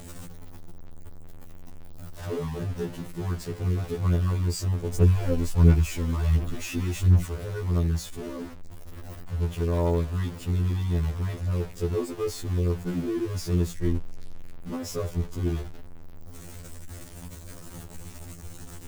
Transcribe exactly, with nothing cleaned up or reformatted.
Thank you for taking my one and only sample today. I just wanted to show my appreciation for everyone on this floor. I think you're all a great community and a great help to those of us who are pretty new to this industry, myself included.